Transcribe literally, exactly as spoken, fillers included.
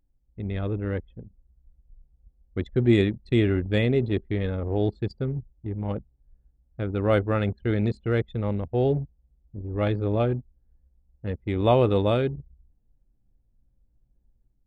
in the other direction, which could be a, to your advantage if you're in a haul system. You might have the rope running through in this direction on the haul as you raise the load, and if you lower the load,